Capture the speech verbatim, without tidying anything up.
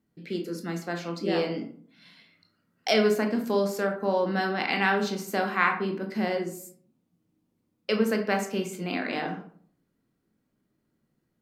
Peds was my specialty, yeah. and it was like a full circle moment, and I was just so happy because it was like best case scenario.